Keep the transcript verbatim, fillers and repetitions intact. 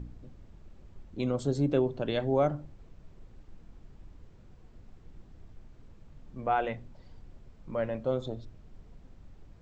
y no sé si te gustaría jugar. Vale. Bueno, entonces,